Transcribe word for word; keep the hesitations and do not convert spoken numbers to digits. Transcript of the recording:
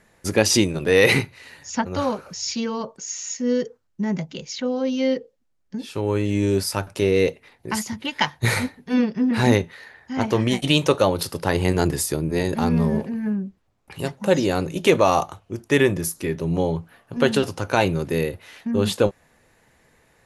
難しいので、あの、砂糖、塩、酢、なんだっけ、醤油、ん醤油、酒であ、すね。酒か。うん、うん、うん、うん。はい。あと、はいはいはい。みりんとかもちょっと大変なんですよね。うん、あの、うん。いや、やっぱり、あの、確かに。行けば売ってるんですけれども、やっぱりちょっうん、と高いので、うん。どうしても